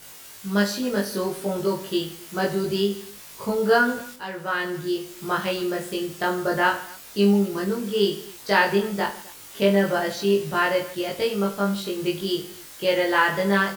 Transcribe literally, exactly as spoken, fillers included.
ꯃꯁꯤꯃꯁꯨ ꯐꯣꯡꯗꯣꯛꯈꯤ ꯃꯗꯨꯗꯤ ꯈꯨꯡꯒꯪ ꯑꯔꯕꯥꯟꯒꯤ ꯃꯍꯩ ꯃꯁꯤꯡ ꯇꯝꯕꯗ ꯏꯃꯨꯡ ꯃꯅꯨꯡꯒꯤ ꯆꯥꯗꯤꯡꯗ ꯈꯦꯟꯅꯕ ꯑꯁꯤ ꯚꯥꯔꯠꯀꯤ ꯑꯇꯩ ꯃꯐꯝꯁꯤꯡꯗꯒꯤ ꯀꯦꯔꯥꯂꯥꯗꯅ